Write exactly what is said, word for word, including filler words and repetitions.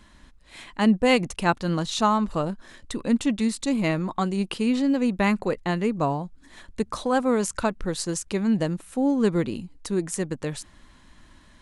and begged Captain Lechambre to introduce to him, on the occasion of a banquet and a ball, the cleverest cut-purses, given them full liberty to exhibit their